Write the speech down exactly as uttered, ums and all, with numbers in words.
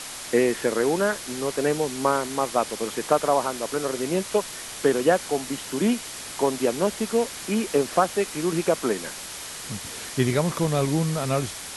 eh, se reúna, no tenemos más, más datos, pero se está trabajando a pleno rendimiento, pero ya con bisturí, con diagnóstico y en fase quirúrgica plena. Y digamos con algún análisis